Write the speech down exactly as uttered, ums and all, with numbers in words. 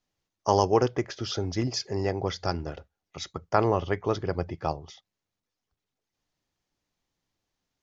Elabora textos senzills en llengua estàndard, respectant les regles gramaticals.